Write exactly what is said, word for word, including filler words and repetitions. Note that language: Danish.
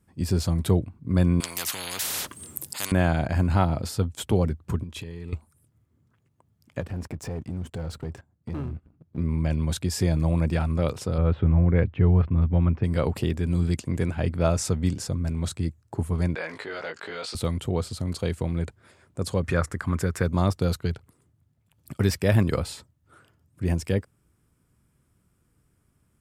i sæson to. Men jeg tror også, han, er, han har så stort et potentiale, at han skal tage et endnu større skridt, end mm. man måske ser nogle af de andre, altså Tsunoda og Joe og sådan noget, hvor man tænker, okay, den udvikling, den har ikke været så vild, som man måske kunne forvente af en kører, der kører sæson to og sæson tre i Formel et. Der tror jeg, Piastri kommer til at tage et meget større skridt. Og det skal han jo også. Fordi han skal